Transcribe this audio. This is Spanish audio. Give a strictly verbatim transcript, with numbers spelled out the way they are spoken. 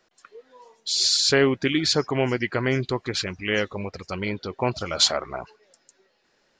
Se utiliza como medicamento que se emplea como tratamiento contra la sarna.